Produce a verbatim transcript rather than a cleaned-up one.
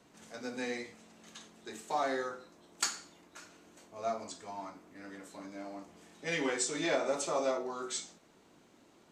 and then they they fire. Oh, that one's gone. You're never gonna find that one. Anyway, so yeah, that's how that works.